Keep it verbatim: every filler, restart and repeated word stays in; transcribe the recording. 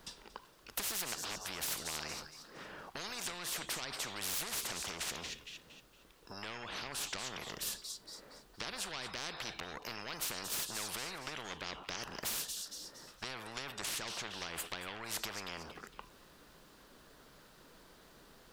This is an obvious lie. Only those who try to resist temptation know how strong it is. That is why bad people, in one sense, know very little about badness. They have lived a sheltered life by always giving in.